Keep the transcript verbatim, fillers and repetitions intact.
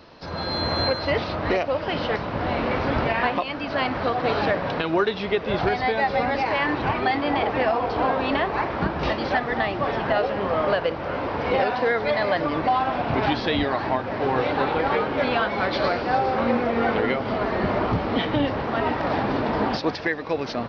What's this? Yeah. My Coldplay shirt. My hand-designed Coldplay shirt. And where did you get these wristbands? And I got my wristbands in London at the O two Arena on December ninth, two thousand eleven. The O two Arena, London. Would you say you're a hardcore Coldplay fan? Beyond hardcore. There you go. So what's your favorite Coldplay song?